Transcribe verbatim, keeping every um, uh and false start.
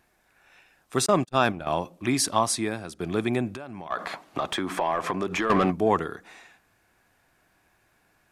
For some time now, Lise Assia has been living in Denmark, not too far from the German border.